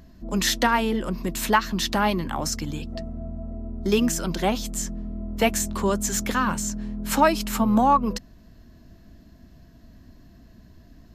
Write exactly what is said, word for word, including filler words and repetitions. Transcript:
und steil und mit flachen Steinen ausgelegt. Links und rechts wächst kurzes Gras, feucht vom Morgentau